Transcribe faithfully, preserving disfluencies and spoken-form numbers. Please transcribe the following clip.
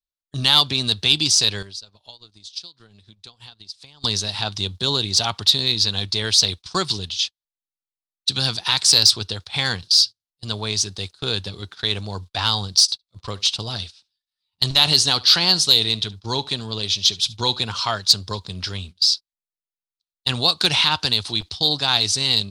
now being the babysitters of all of these children who don't have these families that have the abilities, opportunities, and I dare say privilege to have access with their parents in the ways that they could, that would create a more balanced approach to life. And that has now translated into broken relationships, broken hearts, and broken dreams. And what could happen if we pull guys in